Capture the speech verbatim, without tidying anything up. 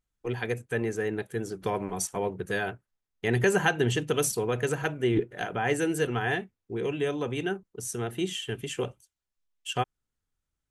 والحاجات التانية زي انك تنزل تقعد مع اصحابك بتاع. يعني كذا حد، مش انت بس والله، كذا حد ابقى عايز انزل معاه ويقول لي يلا بينا، بس ما فيش ما فيش وقت. مش